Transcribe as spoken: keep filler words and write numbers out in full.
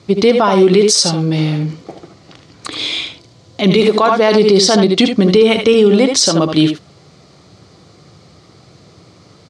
Det var jo lidt som... Øh, det kan godt være, det, det er sådan lidt dybt, men det, det er jo lidt som at blive